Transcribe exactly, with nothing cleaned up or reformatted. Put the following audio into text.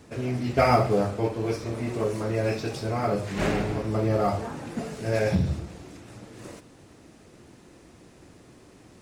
Invitato e accolto questo invito in maniera eccezionale, in maniera eh,